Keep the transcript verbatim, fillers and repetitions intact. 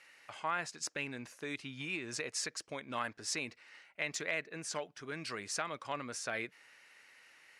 the highest it's been in thirty years at six point nine percent. And to add insult to injury, some economists say